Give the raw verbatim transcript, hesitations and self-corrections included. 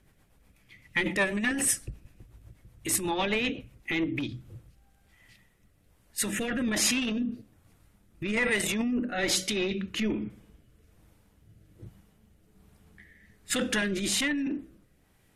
and terminals small a and b. So for the machine, we have assumed a state Q. So transition